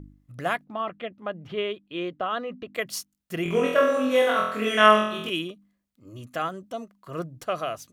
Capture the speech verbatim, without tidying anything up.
ब्ल्याक्मार्केट् मध्ये एतानि टिकेट्स् त्रिगुणितमूल्येन अक्रीणाम् इति नितान्तं क्रुद्धः अस्मि।